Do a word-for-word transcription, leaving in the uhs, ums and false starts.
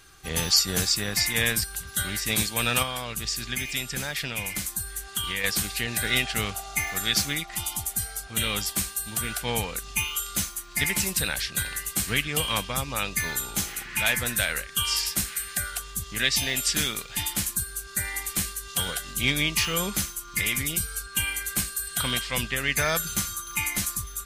Yes, yes, yes, yes. Greetings, one and all. This is Liberty International. Yes, we've changed the intro for this week. Who knows? Moving forward. Liberty International, Radio Aba Mango, live and direct. You're listening to our new intro, maybe, coming from Derry Dub.